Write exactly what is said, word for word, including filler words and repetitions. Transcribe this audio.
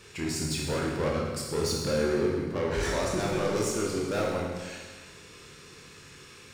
Drew, since you've already brought up explosive diarrhea, we probably lost half our listeners with that one.